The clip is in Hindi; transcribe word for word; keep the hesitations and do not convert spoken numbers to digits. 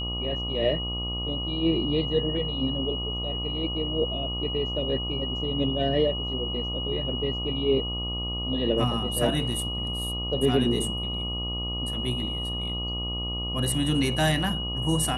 गैस किया है, क्योंकि ये जरूरी नहीं है नोबेल पुरस्कार के लिए कि वो आपके देश का व्यक्ति है जिसे ये मिल रहा है या किसी और देश का, तो ये हर देश के लिए मुझे लगा था हाँ कि शायद सारे देशों के लिए, सभी के सारे लिए। देशों के लिए, सभी के लिए सर ये। और इसमें जो नेता है ना वो